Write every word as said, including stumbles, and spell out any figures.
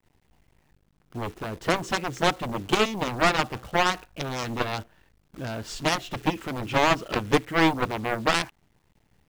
With uh, ten seconds left in the game, they run out the clock and uh, uh, snatch defeat from the jaws of victory with a miraculous